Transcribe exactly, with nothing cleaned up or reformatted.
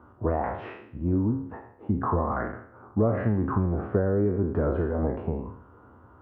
"Rash youth!" he cried, rushing between the fairy of the desert and the king.